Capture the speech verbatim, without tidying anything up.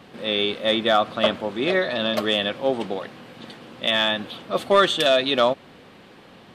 a, a dowel clamp over here and then ran it overboard. And of course, uh, you know,